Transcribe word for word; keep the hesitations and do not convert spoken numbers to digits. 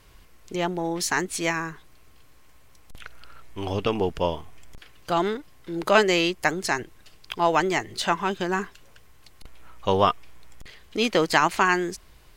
你有冇散紙啊？我都冇噃。咁唔該你等陣，我搵人唱開佢啦。好啊。呢度找返